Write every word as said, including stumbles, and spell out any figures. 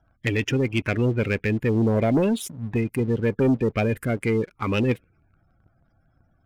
El hecho de quitarnos de repente una hora más, de que de repente parezca que amanece